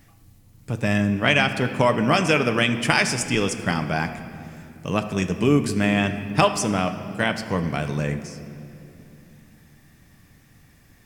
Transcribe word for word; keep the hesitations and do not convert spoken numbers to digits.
But then, right after, Corbin runs out of the ring, tries to steal his crown back. But luckily, the Boogs man helps him out, grabs Corbin by the legs.